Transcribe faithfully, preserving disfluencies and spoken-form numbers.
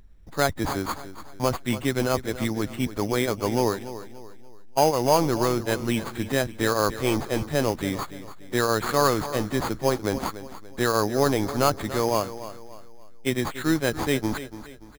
practices, must be given up if you would keep the way of the Lord. All along the road that leads to death there are pains and penalties, there are sorrows and disappointments, there are warnings not to go on. It is true that Satan,